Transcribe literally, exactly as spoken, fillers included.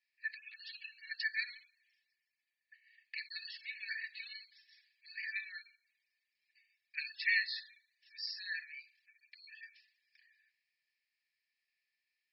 Entonces nosotros nos achacaron que cuando asumimos la gestión nos dejaban a Lo Celso, a Servi, a Montoya,